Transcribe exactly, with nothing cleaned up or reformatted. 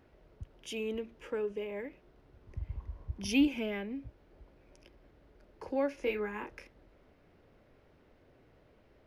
Jean Prouvaire, Jehan, Courfeyrac,